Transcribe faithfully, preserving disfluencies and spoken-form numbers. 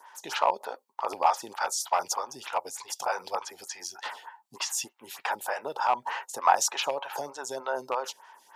geschaut, also war es jedenfalls zweiundzwanzig, ich glaube jetzt nicht dreiundzwanzig, wird sich nicht signifikant verändert haben, ist der meistgeschaute Fernsehsender in Deutschland.